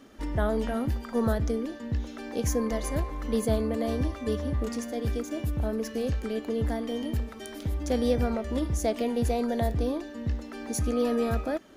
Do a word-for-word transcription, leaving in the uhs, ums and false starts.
Round round घुमाते हुए एक सुंदर सा डिज़ाइन बनाएंगे। देखिए कुछ इस तरीके से। अब हम इसको एक प्लेट में निकाल लेंगे। चलिए अब हम अपनी सेकंड डिज़ाइन बनाते हैं। इसके लिए हम यहाँ पर